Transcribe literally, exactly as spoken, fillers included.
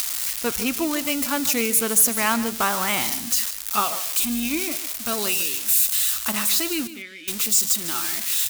But people live in countries that are surrounded by land. Oh, can you believe? I'd actually be very interested to know.